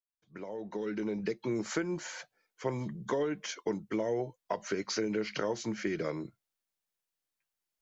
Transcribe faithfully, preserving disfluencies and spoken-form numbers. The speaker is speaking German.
blau-goldenen Decken fünf von Gold und Blau abwechselnde Straußenfedern.